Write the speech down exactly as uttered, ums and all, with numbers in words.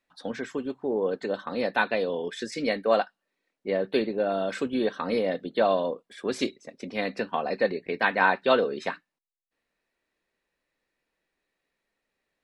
从事数据库这个行业大概有十七年多了，也对这个数据行业比较熟悉，今天正好来这里给大家交流一下。